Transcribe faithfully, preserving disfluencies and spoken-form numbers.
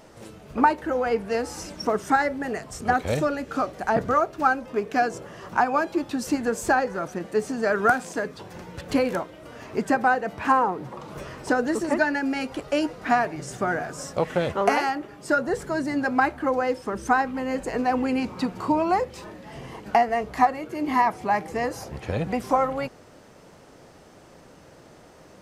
Microwave this for five minutes, not okay. fully cooked. I brought one because I want you to see the size of it. This is a russet potato. It's about a pound. So this okay. is going to make eight patties for us. Okay. All right. And so this goes in the microwave for five minutes, and then we need to cool it, and then cut it in half like this okay. before we